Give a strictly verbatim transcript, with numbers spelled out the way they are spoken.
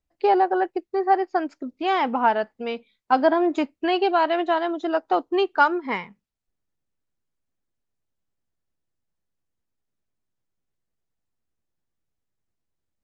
कि अलग अलग कितनी सारी संस्कृतियां हैं भारत में। अगर हम जितने के बारे में जाने, मुझे लगता है उतनी कम है।